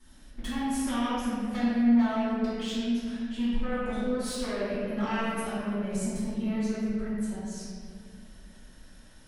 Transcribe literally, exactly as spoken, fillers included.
Between sobs and feminine maledictions, she poured out the whole story in all its ugliness into the ears of the princess.